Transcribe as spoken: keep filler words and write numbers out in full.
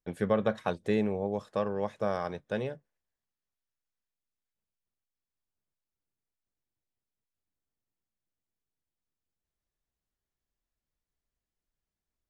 كان في بردك حالتين وهو اختار واحدة عن التانية.